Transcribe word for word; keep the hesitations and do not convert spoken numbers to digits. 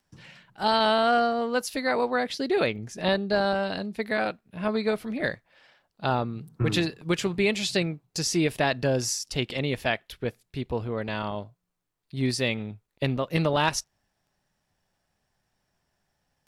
Uh, let's figure out what we're actually doing and uh, and figure out how we go from here. Um, mm-hmm. Which is which will be interesting to see if that does take any effect with people who are now using in the in the last